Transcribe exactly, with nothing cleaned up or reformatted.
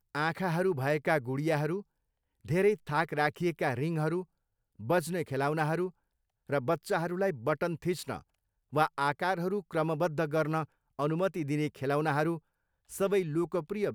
आँखाहरू भएका गुडियाहरू, धेरै थाक राखिएका रिङहरू, बज्ने खेलौनाहरू र बच्चाहरूलाई बटन थिच्न वा आकारहरू क्रमबद्ध गर्न अनुमति दिने खेलौनाहरू सबै लोकप्रिय